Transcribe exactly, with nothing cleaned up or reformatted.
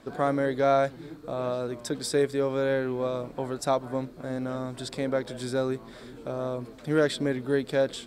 The primary guy, uh, they took the safety over there, to, uh, over the top of him, and uh, just came back to Gisele. Uh, he actually made a great catch.